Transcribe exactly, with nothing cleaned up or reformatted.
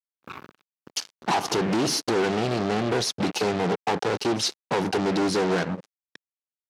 After this, the remaining members became operatives of the Medusa web.